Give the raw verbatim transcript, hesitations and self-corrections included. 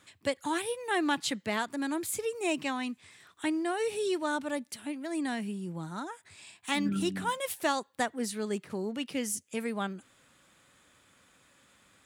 But I didn't know much about them, and I'm sitting there going, I know who you are, but I don't really know who you are. And mm. he kind of felt that was really cool because everyone